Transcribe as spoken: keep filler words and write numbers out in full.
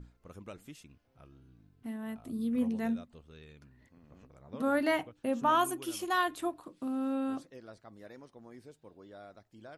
por ejemplo, al phishing, al, evet, al iyi bildim. Datos de, böyle e, bazı kişiler çok e... las cambiaremos, como dices, por huella dactilar.